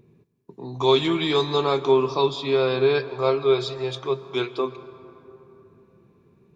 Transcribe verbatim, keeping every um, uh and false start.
Goiuri-Ondonako ur-jauzia ere galdu ezinezko geltoki.